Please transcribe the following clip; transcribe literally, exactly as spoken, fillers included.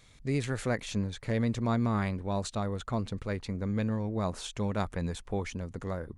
These reflections came into my mind whilst I was contemplating the mineral wealth stored up in this portion of the globe.